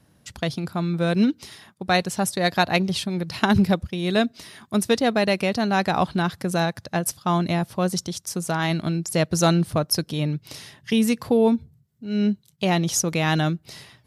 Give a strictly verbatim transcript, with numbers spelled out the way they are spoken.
sprechen kommen würden. Wobei, das hast du ja gerade eigentlich schon getan, Gabriele. Uns wird ja bei der Geldanlage auch nachgesagt, als Frauen eher vorsichtig zu sein und sehr besonnen vorzugehen. Risiko mh, eher nicht so gerne.